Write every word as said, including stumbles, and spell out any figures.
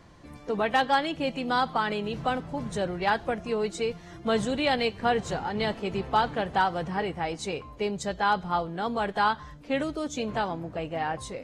તો બટાકાની ખેતીમાં પાણીની પણ ખૂબ જરૂરિયાત પડતી હોય છે. મજૂરી અને ખર્ચ અન્ય ખેતી પાક કરતા વધારે થાય છે. તેમ છતાં ભાવ ન મળતા ખેડૂતો ચિંતામાં મુકાઈ ગયા છે.